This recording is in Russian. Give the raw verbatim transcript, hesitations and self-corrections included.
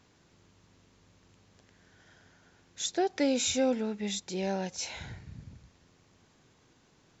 что ты еще любишь делать